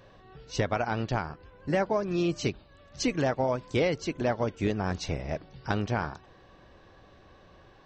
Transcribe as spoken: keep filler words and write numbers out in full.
เชบาร์อังจาแล้วก็ยี่จิกจิกแล้วก็แย่จิกแล้วก็จูนาเฉบอังจา